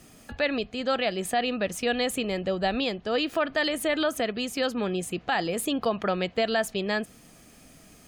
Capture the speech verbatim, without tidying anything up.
Ha permitido realizar inversiones sin endeudamiento y fortalecer los servicios municipales sin comprometer las finanzas.